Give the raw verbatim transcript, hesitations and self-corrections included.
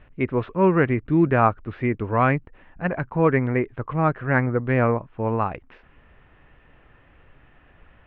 It was already too dark to see to write, and accordingly the clerk rang the bell for lights.